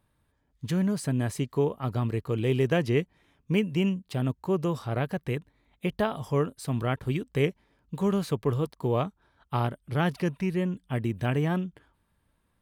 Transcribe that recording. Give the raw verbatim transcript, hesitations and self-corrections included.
ᱡᱳᱭᱱᱚ ᱥᱚᱱᱱᱟᱥᱤ ᱠᱚ ᱟᱜᱟᱢ ᱨᱮᱠᱚ ᱞᱟᱹᱭ ᱞᱮᱫᱟ ᱡᱮ, ᱢᱤᱫ ᱫᱤᱱ ᱪᱟᱱᱚᱠᱠᱚ ᱫᱚ ᱦᱟᱨᱟ ᱠᱟᱛᱮᱫ ᱮᱴᱟᱜ ᱦᱚᱲ ᱥᱚᱢᱨᱟᱴ ᱦᱩᱭᱩᱜ ᱛᱮ ᱜᱚᱲᱚ ᱥᱚᱯᱚᱦᱚᱫ ᱠᱚᱣᱟ ᱟᱨ ᱨᱟᱡᱽᱜᱟᱹᱫᱤ ᱨᱮᱱ ᱟᱹᱰᱤ ᱫᱟᱲᱮᱭᱟᱱ